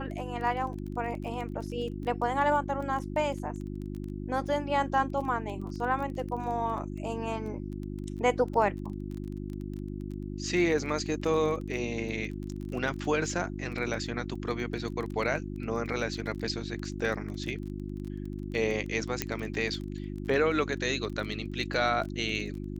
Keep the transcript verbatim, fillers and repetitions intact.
en el área, por ejemplo, si le pueden levantar unas pesas, no tendrían tanto manejo, solamente como en el de tu cuerpo. Sí, es más que todo eh, una fuerza en relación a tu propio peso corporal, no en relación a pesos externos, ¿sí? Eh, es básicamente eso. Pero lo que te digo, también implica eh,